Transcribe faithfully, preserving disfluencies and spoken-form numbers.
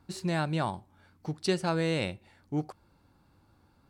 순회하며 국제사회에 우크라이나